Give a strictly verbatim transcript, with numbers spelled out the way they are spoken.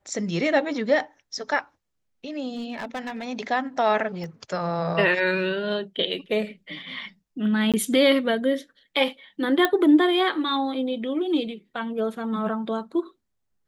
sendiri tapi juga suka ini apa namanya di kantor gitu. Eh, Oke, oke. Nice deh, bagus. Eh, nanti aku bentar ya, mau ini dulu nih dipanggil sama orang tuaku.